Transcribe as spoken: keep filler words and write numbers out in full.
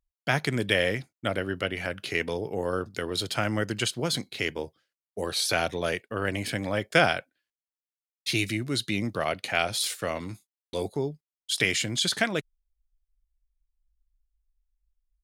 Back in the day, not everybody had cable, or there was a time where there just wasn't cable or satellite or anything like that. T V was being broadcast from local stations, just kind of like